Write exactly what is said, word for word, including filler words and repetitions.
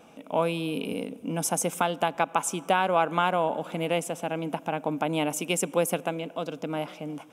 Hoy nos hace falta capacitar o armar o, o generar esas herramientas para acompañar. Así que ese puede ser también otro tema de agenda.